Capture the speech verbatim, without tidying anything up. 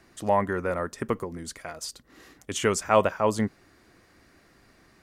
longer than our typical newscast. It shows how the housing